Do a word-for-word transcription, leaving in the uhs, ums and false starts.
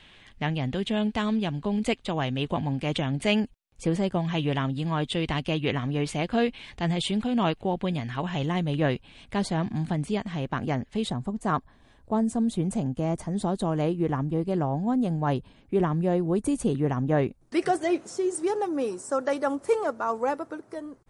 兩人都將擔任公職作為美國夢嘅象徵。小西貢係越南以外最大嘅越南裔社區，但係選區內過半人口係拉美裔，加上五分之一係白人，非常複雜。關心選情嘅診所助理越南裔嘅羅安認為，越南裔會支持越南裔。Because they, she's Vietnamese, so they don't think about Republican.